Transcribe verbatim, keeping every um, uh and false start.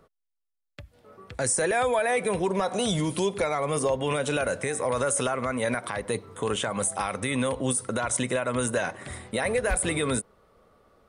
Assalomu alaykum hurmatli YouTube kanalimiz obunachilari. Tez orada sizlar bilan yana qayta ko'rishamiz Arduino uz darsliklarimizda. Yangi darsligimiz